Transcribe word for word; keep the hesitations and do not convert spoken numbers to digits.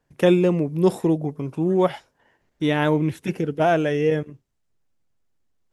بنتكلم وبنخرج وبنروح يعني، وبنفتكر بقى الأيام.